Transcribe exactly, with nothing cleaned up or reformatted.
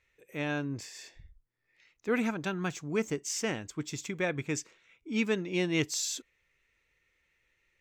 And they really haven't done much with it since, which is too bad, because even in its